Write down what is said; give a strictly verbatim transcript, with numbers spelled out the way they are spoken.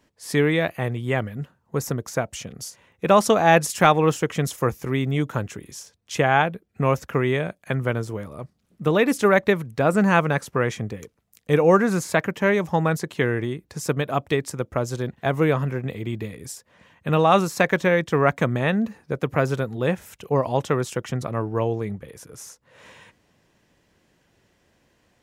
Syria, and Yemen, with some exceptions. It also adds travel restrictions for three new countries, Chad, North Korea, and Venezuela. The latest directive doesn't have an expiration date. It orders the Secretary of Homeland Security to submit updates to the president every one hundred eighty days and allows the secretary to recommend that the president lift or alter restrictions on a rolling basis.